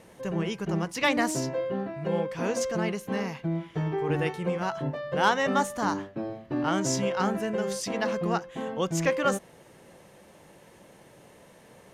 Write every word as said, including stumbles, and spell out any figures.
でもいいこと間違いなし。もう買うしかないですね。これで君はラーメンマスター。安心安全の不思議な箱はお近くの